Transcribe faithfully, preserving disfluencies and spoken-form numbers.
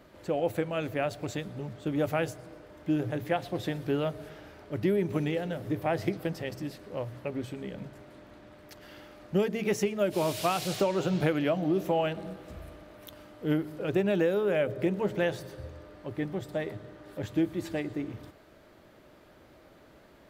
til over femoghalvfjerds procent nu. Så vi har faktisk blevet halvfjerds procent bedre. Og det er jo imponerende, og det er faktisk helt fantastisk og revolutionerende. Noget af det, I kan se, når I går herfra, så står der sådan en pavillon ude foran. Øh, og den er lavet af genbrugsplast og genbrugstræ og støbt i tre D.